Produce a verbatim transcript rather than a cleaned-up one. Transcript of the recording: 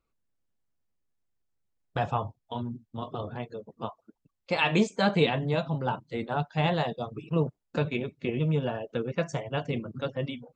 Ba phòng, ông một ở hai người một phòng. Cái Ibis đó thì anh nhớ không lầm thì nó khá là gần biển luôn, có kiểu kiểu giống như là từ cái khách sạn đó thì mình có thể đi bộ